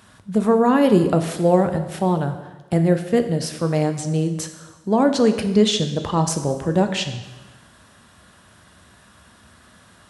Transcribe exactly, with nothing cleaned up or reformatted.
The variety of flora and fauna and their fitness for man's needs largely condition the possible production.